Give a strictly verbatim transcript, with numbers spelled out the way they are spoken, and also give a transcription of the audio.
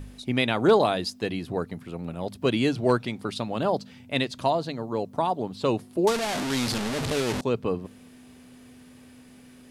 He may not realize that he's working for someone else, but he is working for someone else, and it's causing a real problem. So for that reason, we'll play a clip of